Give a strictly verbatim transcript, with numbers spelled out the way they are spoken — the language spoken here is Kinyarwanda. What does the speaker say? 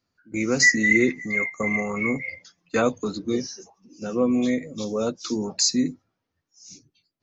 bwibasiye inyokomuntu byakozwe na bamwe mu batutsi